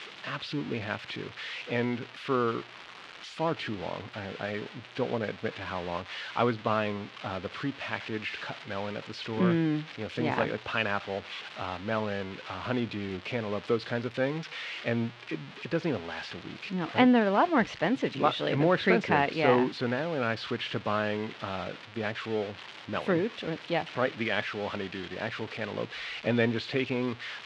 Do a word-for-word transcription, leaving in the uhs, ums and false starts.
Absolutely have to. And for far too long, I, I don't want to admit to how long, I was buying uh, the prepackaged cut melon at the store. Mm, you know, things yeah. like, like pineapple, uh, melon, uh, honeydew, cantaloupe, those kinds of things. And it, it doesn't even last a week. No, right? And they're a lot more expensive usually. Lot, more expensive. Pre-cut, yeah. So, so Natalie and I switched to buying uh, the actual melon. Fruit, or, yeah. Right, the actual honeydew, the actual cantaloupe. And then just taking